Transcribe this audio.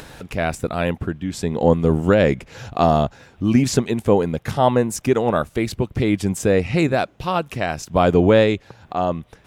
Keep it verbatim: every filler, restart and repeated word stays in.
podcast that I am producing on the reg. Uh, leave some info in the comments. Get on our Facebook page and say, hey, that podcast, by the way. Um,